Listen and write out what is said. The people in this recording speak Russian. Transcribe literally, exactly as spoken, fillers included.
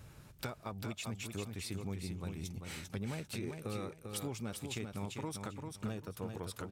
Это обычно четвертый-седьмой день болезни. Понимаете, Понимаете э, сложно отвечать на вопрос, как, на этот вопрос, как